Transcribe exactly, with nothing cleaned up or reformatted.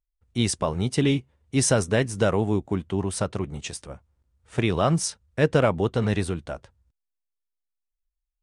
и исполнителей и создать здоровую культуру сотрудничества. Фриланс – это работа на результат.